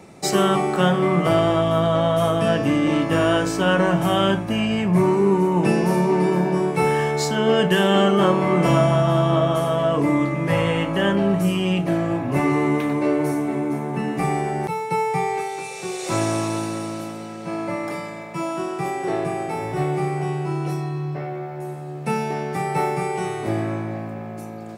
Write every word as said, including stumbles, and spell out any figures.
Resapkanlah di dasar hatimu sedalam laut medan hidupmu.